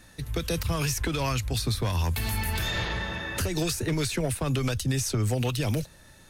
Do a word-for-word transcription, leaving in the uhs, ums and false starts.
Et peut-être un risque d'orage pour ce soir. Très grosse émotion en fin de matinée ce vendredi à Mont.